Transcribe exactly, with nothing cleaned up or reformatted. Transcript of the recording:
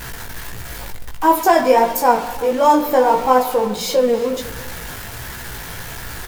After the attack, the lawn fell apart from the shelling which